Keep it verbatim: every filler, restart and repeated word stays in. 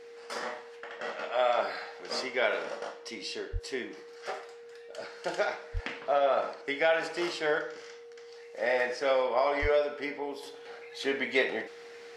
Uh, but she got a t-shirt too. uh, he got his t-shirt, and so all you other peoples should be getting your